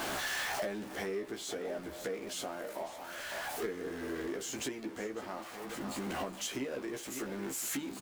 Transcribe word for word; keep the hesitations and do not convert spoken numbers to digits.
alle pabesagerne bag sig, og øh, jeg synes egentlig, at Pape har håndteret det efterfølgende fint.